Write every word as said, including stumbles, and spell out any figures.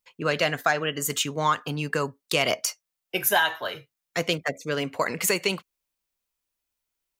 You identify what it is that you want and you go get it. Exactly. I think that's really important because I think